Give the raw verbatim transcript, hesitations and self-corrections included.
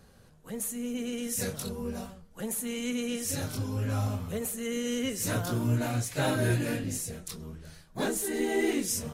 Wensisa Wensisa Wensisa Wensisa